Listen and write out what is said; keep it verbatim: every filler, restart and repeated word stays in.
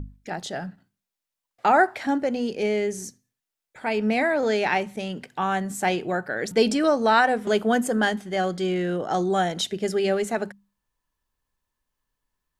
Gotcha. Our company is primarily, I think, on-site workers. They do a lot of, like, once a month they'll do a lunch because we always have a